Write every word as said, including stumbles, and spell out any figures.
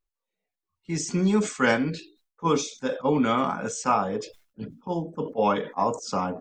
His new friend pushed the owner aside and pulled the boy outside.